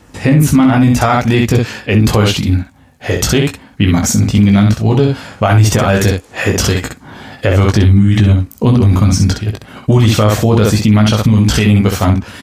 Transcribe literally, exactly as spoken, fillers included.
Hensmann an den Tag legte, enttäuschte ihn. Hedrick, wie Max im Team genannt wurde, war nicht der alte Hedrick. Er wirkte müde und unkonzentriert. Ulich war froh, dass sich die Mannschaft nur im Training befand.